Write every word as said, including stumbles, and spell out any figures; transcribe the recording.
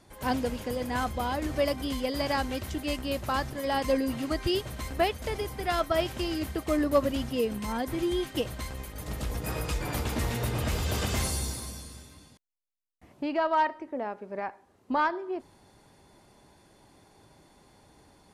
ಅಂಗವಿಕಲನ ಬಾಳು ಬೆಳಗಿ ಎಲ್ಲರ ಮೆಚ್ಚುಗೆಗೆ ಪಾತ್ರಳಾದಳು ಯುವತಿ. ಬೆಟ್ಟದೆತ್ತರ ಬೈಕೆ ಇಟ್ಟುಕೊಳ್ಳುವವರಿಗೆ ಮಾದರಿ ಈಕೆ. ಈಗ ವಾರ್ತೆಗಳ ವಿವರ. ಮಾನವೀಯ